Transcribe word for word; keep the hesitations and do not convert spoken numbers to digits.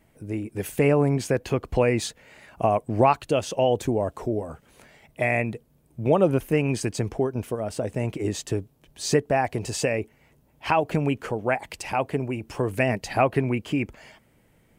the the failings that took place uh, rocked us all to our core. And one of the things that's important for us, I think, is to sit back and to say, how can we correct? How can we prevent? How can we keep